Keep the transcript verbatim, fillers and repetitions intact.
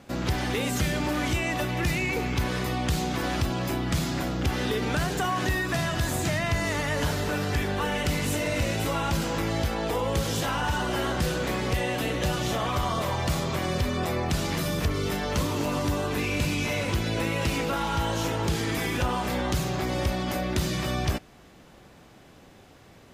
Les yeux mouillés de pluie, les mains tendues vers le ciel, un peu plus près des étoiles, au jardin de lumière et d'argent, pour oublier les rivages brûlants.